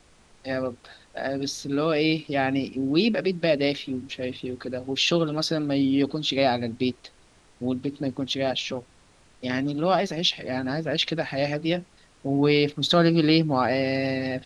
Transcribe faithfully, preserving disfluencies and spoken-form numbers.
يا رب. آه، بس اللي هو ايه يعني، ويبقى بيت بقى دافي ومش عارف ايه وكده، والشغل مثلا ما يكونش جاي على البيت، والبيت ما يكونش جاي على الشغل. يعني اللي هو عايز اعيش، يعني عايز اعيش كده حياة هادية، وفي مستوى ليفل ايه مع... آه،